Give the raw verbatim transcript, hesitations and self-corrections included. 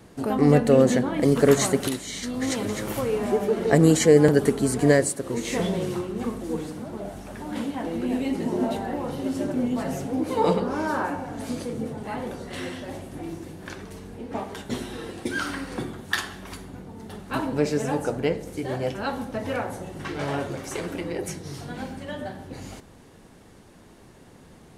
Мы тоже. Они, короче, такие... Они еще иногда такие сгинаются, такой... Вы же звук обрежете или нет? Она будет операция. Ну ладно, всем привет.